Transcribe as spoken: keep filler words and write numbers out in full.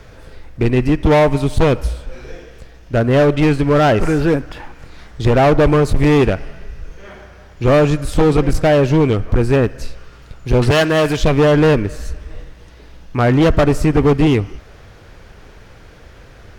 Benedito Alves dos Santos. Daniel Dias de Moraes. Presente. Geraldo Amancio Vieira. Jorge de Souza Biscaia Júnior. Presente. José Anésio Xavier Lemes. Marli Aparecida Godinho.